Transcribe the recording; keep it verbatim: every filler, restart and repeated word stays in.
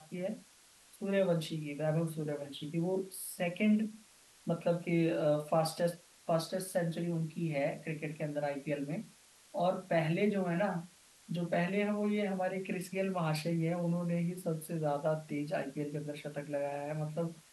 की है सूर्यवंशी की, वैभव सूर्यवंशी की। वो सेकंड मतलब कि फास्टेस्ट फास्टेस्ट सेंचुरी उनकी है क्रिकेट के अंदर आईपीएल में। और पहले जो है ना, जो पहले है वो ये हमारे क्रिस गेल महाशय है, उन्होंने ही सबसे ज्यादा तेज आईपीएल के अंदर शतक लगाया है। मतलब